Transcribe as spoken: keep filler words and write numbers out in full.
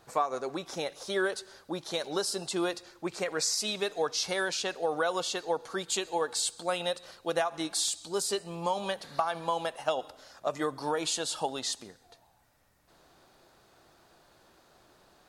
Father, that we can't hear it, we can't listen to it, we can't receive it or cherish it or relish it or preach it or explain it without the explicit moment-by-moment help of your gracious Holy Spirit.